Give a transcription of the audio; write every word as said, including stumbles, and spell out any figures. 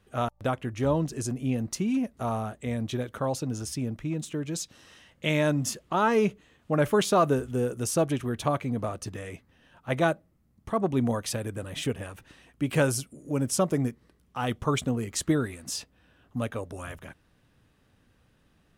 Uh, Doctor Jones is an E N T, uh, and Jeanette Carlson is a C N P in Sturgis. And I, when I first saw the, the, the subject we were talking about today, I got probably more excited than I should have, because when it's something that I personally experience, I'm like, oh boy, I've got